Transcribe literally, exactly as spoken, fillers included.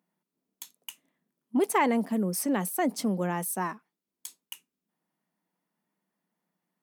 Mutanen Kano suna son cin gurasa.